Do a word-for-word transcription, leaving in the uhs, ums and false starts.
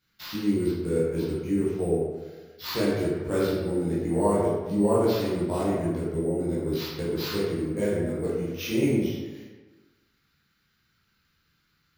She was the the the beautiful, centered, present woman that you are, that you are the same embodiment of the woman that was that was sick and in bed, and that what you've changed